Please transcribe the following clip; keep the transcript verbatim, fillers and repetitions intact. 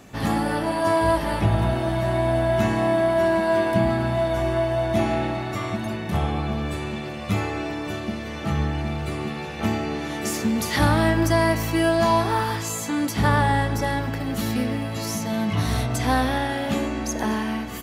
Sometimes I feel lost, sometimes I'm confused, sometimes